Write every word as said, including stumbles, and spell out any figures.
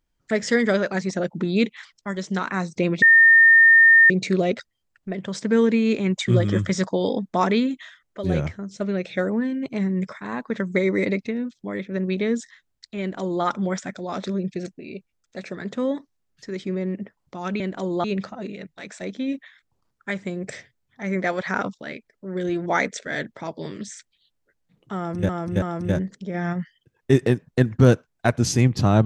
like certain drugs, like as you said, like weed, are just not as damaging to like mental stability and to like your Mm-hmm. physical body. But Yeah. like something like heroin and crack, which are very, very addictive, more addictive than weed is, and a lot more psychologically and physically detrimental to the human body and a lot in like psyche. I think I think that would have like really widespread problems. Um, Yeah. Yeah. Yeah. um, yeah. It, it, it, but at the same time,